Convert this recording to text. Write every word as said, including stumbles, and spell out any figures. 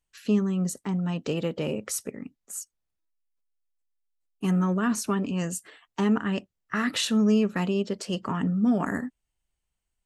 feelings, and my day-to-day experience. And the last one is, am I actually ready to take on more?